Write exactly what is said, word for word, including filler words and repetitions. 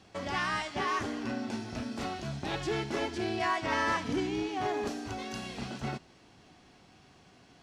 呀呀，叽叽叽呀呀。